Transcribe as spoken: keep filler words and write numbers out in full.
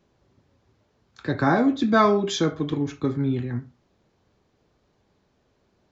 Какая у тебя лучшая подружка в мире?